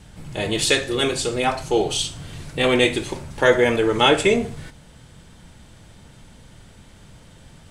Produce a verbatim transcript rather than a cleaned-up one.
and you've set the limits on the up force. Now we need to program the remote in.